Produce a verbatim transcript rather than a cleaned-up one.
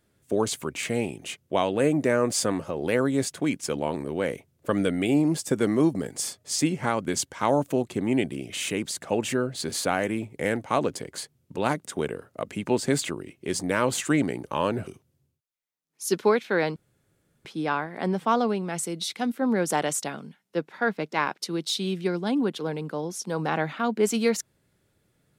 force for change, while laying down some hilarious tweets along the way. From the memes to the movements, see how this powerful community shapes culture, society, and politics. Black Twitter, A People's History, is now streaming on Hulu. Support for N P R and the following message come from Rosetta Stone, the perfect app to achieve your language learning goals no matter how busy your